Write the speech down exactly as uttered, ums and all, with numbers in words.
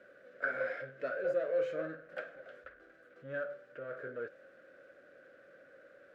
Da ist er auch schon. Hier, da könnt ihr euch